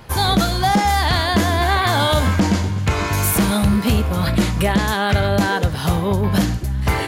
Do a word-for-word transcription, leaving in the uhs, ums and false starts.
Some people got a lot of hope,